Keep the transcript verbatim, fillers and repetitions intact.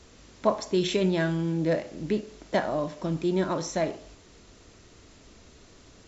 pop station yang the big type of container outside